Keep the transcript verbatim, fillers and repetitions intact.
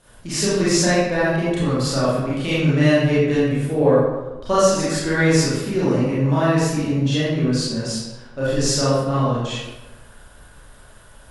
He simply sank back into himself and became the man he had been before, plus his experience of feeling and minus the ingenuousness of his self-knowledge.